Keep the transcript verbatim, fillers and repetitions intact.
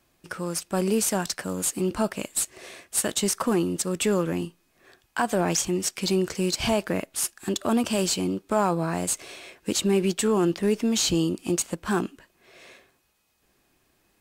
caused by loose articles in pockets, such as coins or jewellery. Other items could include hair grips and, on occasion, bra wires, which may be drawn through the machine into the pump.